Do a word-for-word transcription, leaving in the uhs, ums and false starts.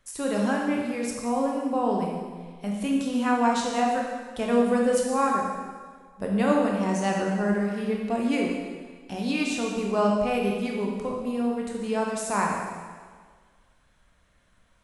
stood a hundred years calling and bawling, and thinking how I should ever get over this water. But no one has ever heard or heeded but you, and you shall be well paid if you will put me over to the other side.